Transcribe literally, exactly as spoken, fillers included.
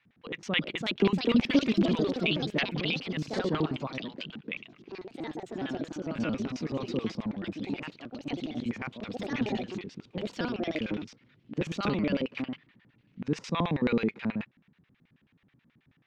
It's like it's like those those little things that make him so vital to the band. This is also a song where you have to you have to introduce this this song really this song really kind of this song really kind of